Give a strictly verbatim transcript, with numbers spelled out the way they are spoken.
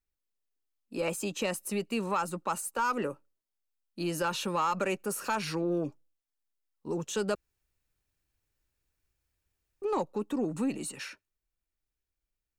Я сейчас цветы в вазу поставлю и за шваброй-то схожу. Лучше да... но к утру вылезешь.